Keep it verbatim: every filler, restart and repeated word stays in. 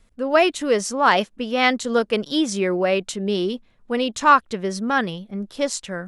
The way to his life began to look an easier way to me when he talked of his money and kissed her.